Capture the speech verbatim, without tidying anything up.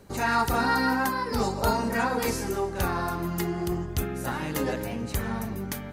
ชาวฟ้าลูกองค์พระวิษณุกรรมสายเลือดแห่งชาติ